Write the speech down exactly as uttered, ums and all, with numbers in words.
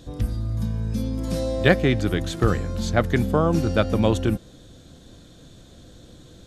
Decades of experience have confirmed that the most important